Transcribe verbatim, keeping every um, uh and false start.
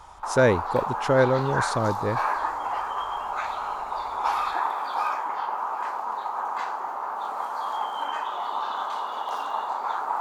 Say, got the trail on your side there?